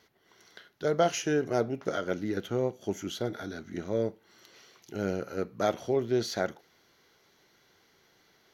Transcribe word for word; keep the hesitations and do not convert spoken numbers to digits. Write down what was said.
در بخش مربوط به اقلیت‌ها خصوصاً علوی‌ها برخورد سر